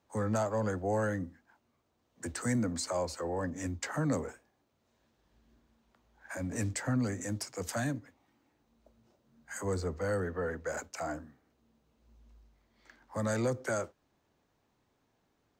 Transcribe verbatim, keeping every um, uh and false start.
who are not only warring between themselves, they're warring internally, and internally into the family. It was a very, very bad time. When I looked at